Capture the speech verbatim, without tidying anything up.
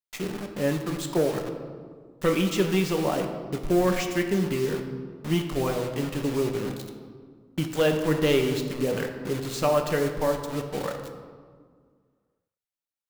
and from scorn. From each of these alike, the poor stricken deer recoiled into the wilderness. He fled for days together into solitary parts of the forest.